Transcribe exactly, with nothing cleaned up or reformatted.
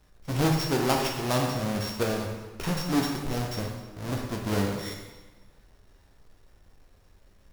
Velocity lashed the lantern on his stern, cast loose the painter, and lifted the rails.